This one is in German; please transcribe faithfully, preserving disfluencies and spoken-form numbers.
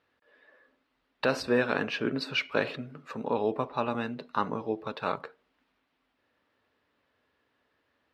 Das wäre ein schönes Versprechen vom Europaparlament am Europatag.